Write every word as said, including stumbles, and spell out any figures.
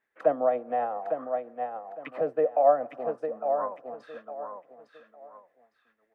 them right now, them right now, because they are influencing the world.